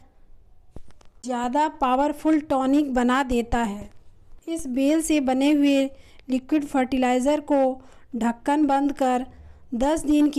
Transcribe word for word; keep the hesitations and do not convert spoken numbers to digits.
ज़्यादा powerful tonic बना देता है। इस बेल से बने हुए लिक्विड फर्टिलाइज़र को ढक्कन बंद कर दस दिन की